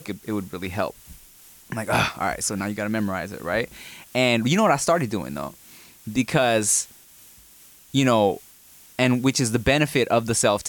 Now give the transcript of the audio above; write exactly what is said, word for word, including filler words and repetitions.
it, it would really help. I'm like, oh, all right, so now you got to memorize it, right? And you know what I started doing, though? Because, you know, and which is the benefit of the self